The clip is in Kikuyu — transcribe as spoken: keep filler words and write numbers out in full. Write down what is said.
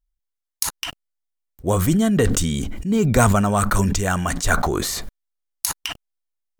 Wavinya Ndeti nĩ gavana wa kaunti ya Machakos.